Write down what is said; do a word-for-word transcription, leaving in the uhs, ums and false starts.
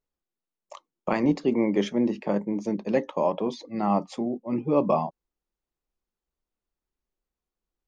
Bei niedrigen Geschwindigkeiten sind Elektroautos nahezu unhörbar.